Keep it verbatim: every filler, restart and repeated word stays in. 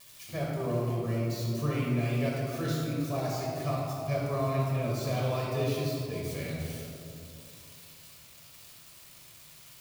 Pepperoni reigns supreme. Now you got the crispy classic cup pepperoni, you know, the satellite dishes. Big fan.